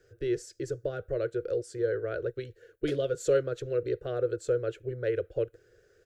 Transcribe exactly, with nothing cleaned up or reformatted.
this is a byproduct of L C O, right? Like we we love it so much and want to be a part of it so much. We made a pod.